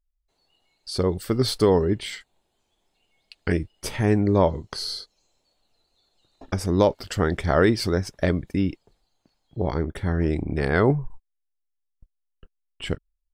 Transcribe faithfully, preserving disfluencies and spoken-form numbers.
So for the storage, I need ten logs. That's a lot to try and carry, so let's empty what I'm carrying now. Chuck